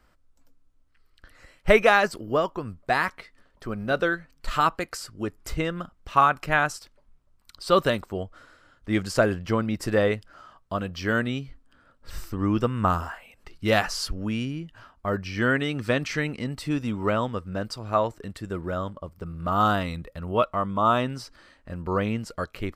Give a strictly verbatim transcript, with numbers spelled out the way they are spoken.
Hey guys, welcome back to another Topics with Tim podcast. So thankful that you've decided to join me today on a journey through the mind. Yes, we are journeying, venturing into the realm of mental health, into the realm of the mind, and what our minds and brains are capable